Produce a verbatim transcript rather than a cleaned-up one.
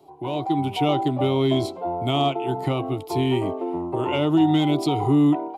Welcome to Chuck and Billy's Not Your Cup of Tea, where every minute's a hoot